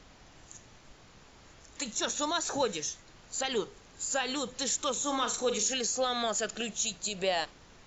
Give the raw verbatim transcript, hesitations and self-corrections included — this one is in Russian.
Ты что, с ума сходишь? Салют, салют, ты что, с ума сходишь или сломался? Отключить тебя?